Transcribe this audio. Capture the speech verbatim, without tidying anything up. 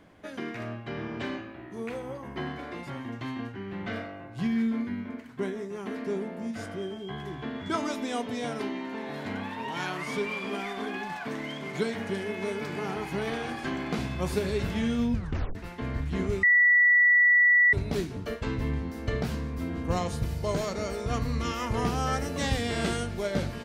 You bring out the beast in me. Bill Risby on piano. While I'm sitting around drinking with my friends, I say you, you and me. Cross the borders of my heart again. Well,